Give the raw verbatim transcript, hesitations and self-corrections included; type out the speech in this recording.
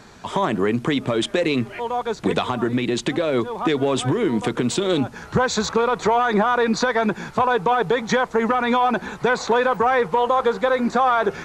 Behind her in pre-post betting. With one hundred metres to go, there was room for concern. Precious Glitter trying hard in second, followed by Big Jeffrey running on. This leader, Brave Bulldog, is getting tired.